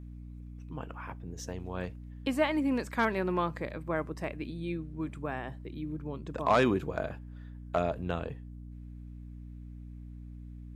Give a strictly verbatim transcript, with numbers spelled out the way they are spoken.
might not happen the same way. Is there anything that's currently on the market of wearable tech that you would wear, that you would want to buy? That I would wear? Uh, no.